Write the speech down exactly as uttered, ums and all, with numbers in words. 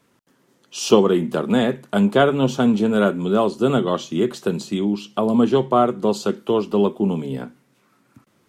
Sobre Internet, encara no s'han generat models de negoci extensius a la major part dels sectors de l'economia.